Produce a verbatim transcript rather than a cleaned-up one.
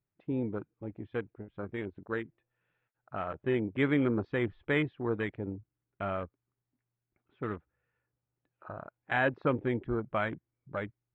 team, but like you said, Chris, I think it's a great uh, thing, giving them a safe space where they can uh, sort of uh, add something to it by by